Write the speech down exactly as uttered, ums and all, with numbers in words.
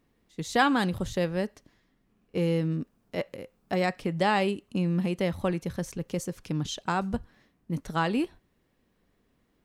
ששם אני חושבת, היה כדאי אם היית יכול להתייחס לכסף כמשאב ניטרלי,